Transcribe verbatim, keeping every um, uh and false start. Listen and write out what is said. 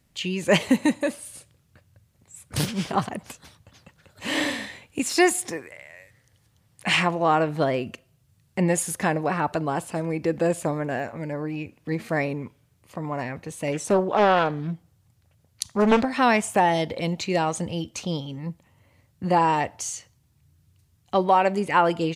Jesus. Not. He's just have a lot of like, and this is kind of what happened last time we did this. So I'm gonna I'm gonna re- refrain from what I have to say. So um, remember how I said in two thousand eighteen that a lot of these allegations